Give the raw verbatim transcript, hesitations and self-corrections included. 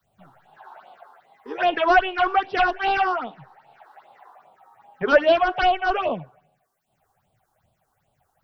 ఇలాంటి వారిని నమ్మొచ్చారా? ఈరోజు ఏమంటా ఉన్నారు?